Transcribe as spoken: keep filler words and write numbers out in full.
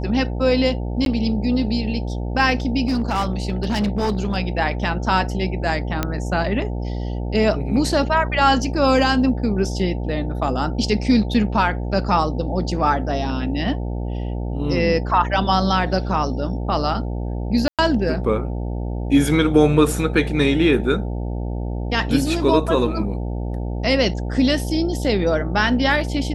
gittim. Hep böyle ne bileyim günübirlik, belki bir gün kalmışımdır. Hani Bodrum'a giderken, tatile giderken vesaire. Ee, bu sefer birazcık öğrendim Kıbrıs şehitlerini falan. İşte Kültür Park'ta kaldım, o civarda yani. Ee, Kahramanlar'da kaldım falan. Güzeldi. Süper. İzmir bombasını peki neyli yedin? Ya İzmir çikolatalı bombasını... mı? Evet, klasiğini seviyorum. Ben diğer çeşit